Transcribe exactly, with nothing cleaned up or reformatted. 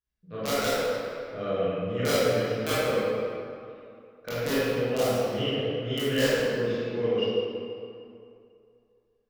Добре. Э, мира или тебя как конкретно у нас не не является политикой, вот ш